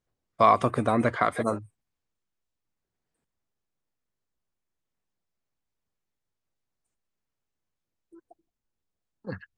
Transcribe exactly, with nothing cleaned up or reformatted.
فأعتقد عندك حق فعلا.